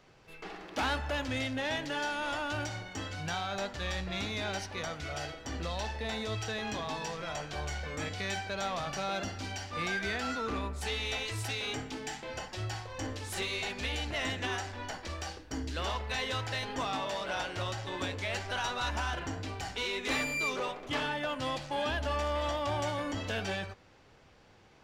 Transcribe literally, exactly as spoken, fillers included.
Canta mi nena, nada tenías que hablar. Lo que yo tengo ahora lo tuve que trabajar y bien duro. Sí, sí, sí, mi nena, lo que yo tengo ahora lo tuve que trabajar y bien duro. Ya yo no puedo, te dejo